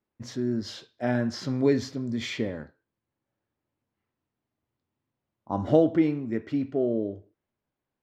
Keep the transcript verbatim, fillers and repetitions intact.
and some wisdom to share. I'm hoping that people